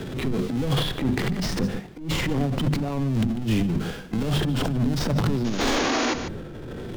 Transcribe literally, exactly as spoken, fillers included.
que lorsque Christ essuiera toute larme des yeux, lorsque nous trouverons sa présence,